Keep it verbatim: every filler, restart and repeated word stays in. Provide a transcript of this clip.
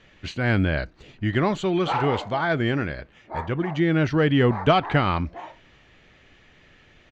Understand that. You can also listen to us via the internet at W G N S radio dot com.